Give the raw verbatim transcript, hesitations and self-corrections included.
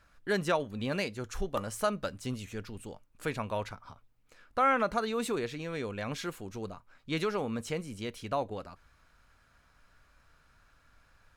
任教五年内就出版了三本经济学著作，非常高产哈。当然了，他的优秀也是因为有良师辅助的，也就是我们前几节提到过的